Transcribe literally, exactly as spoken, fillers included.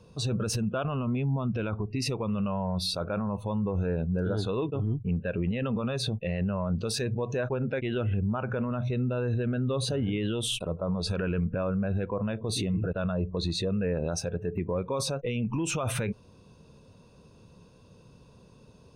Se presentaron lo mismo ante la justicia cuando nos sacaron los fondos de, del gasoducto, uh-huh. intervinieron con eso. Eh, no, entonces vos te das cuenta que ellos les marcan una agenda desde Mendoza y ellos, tratando de ser el empleado del mes de Cornejo, siempre están a disposición de, de hacer este tipo de cosas e incluso afectar